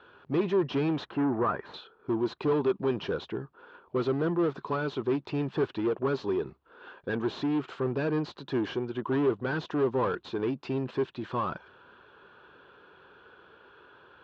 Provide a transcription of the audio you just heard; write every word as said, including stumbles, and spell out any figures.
Major James Q. Rice, who was killed at Winchester, was a member of the class of eighteen fifty at Wesleyan, and received from that institution the degree of Master of Arts in eighteen fifty-five.